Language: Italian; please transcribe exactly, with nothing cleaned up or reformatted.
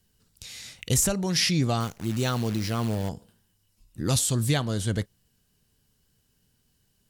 E se al buon Shiva gli diamo, diciamo, lo assolviamo dei suoi peccati,